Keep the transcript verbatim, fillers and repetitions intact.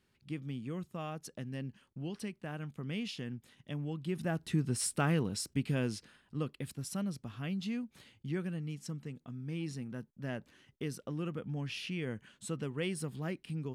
Give me your thoughts, and then we'll take that information and we'll give that to the stylist. Because look, if the sun is behind you, you're going to need something amazing that that is a little bit more sheer so the rays of light can go